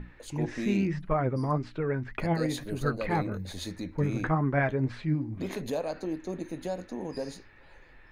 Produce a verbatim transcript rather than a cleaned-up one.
He is seized by the monster and carried to her cavern, where the combat ensues. Dikejar tuh itu, dikejar tuh dari